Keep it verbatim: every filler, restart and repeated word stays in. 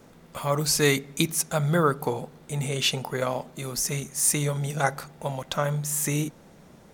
how to say it's a miracle in Haitian Creole. You say c'est un miracle one more time. C'est